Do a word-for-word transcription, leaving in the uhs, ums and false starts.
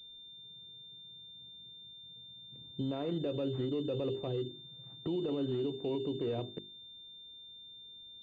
nine double zero double five to double zero four to पे आप